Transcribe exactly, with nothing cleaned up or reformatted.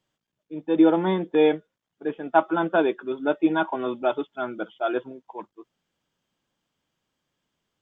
Interiormente presenta planta de cruz latina con los brazos transversales muy cortos.